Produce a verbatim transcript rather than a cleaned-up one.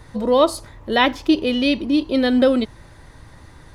brosse laaƴki e leeɓi ɗi ina dawni